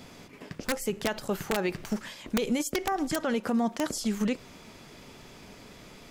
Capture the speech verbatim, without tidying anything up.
Je crois que c'est quatre fois avec Pou. Mais n'hésitez pas à me dire dans les commentaires si vous voulez